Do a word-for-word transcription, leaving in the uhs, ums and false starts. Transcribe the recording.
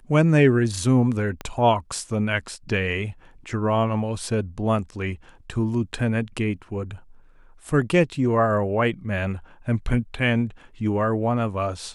When they resumed their talks the next day, Geronimo said bluntly to Lieutenant Gatewood, "Forget you are a white man and pretend you are one of us.